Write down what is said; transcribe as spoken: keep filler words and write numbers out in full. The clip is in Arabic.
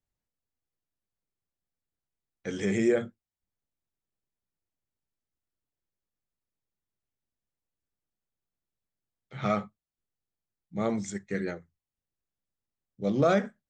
اللي هي. ها. ما متذكر يعني. والله.